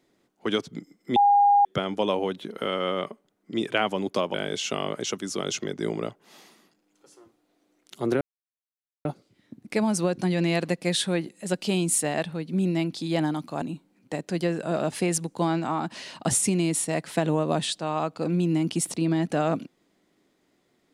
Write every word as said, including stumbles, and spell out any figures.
hogy ott éppen valahogy uh, mi, rá van utalva és a, és a vizuális médiumra. Köszönöm. Andrea? Nekem az volt nagyon érdekes, hogy ez a kényszer, hogy mindenki jelen akarni. Tehát, hogy a, a Facebookon a, a színészek felolvastak, mindenki streamelt a